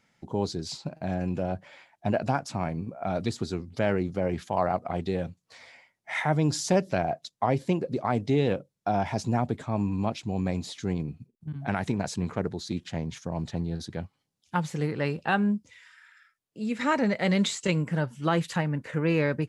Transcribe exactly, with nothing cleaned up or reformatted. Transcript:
causes. And uh, and at that time, uh, this was a very, very far out idea. Having said that, I think that the idea uh, has now become much more mainstream. Mm. And I think that's an incredible sea change from ten years ago. Absolutely. Um, you've had an, an interesting kind of lifetime and career,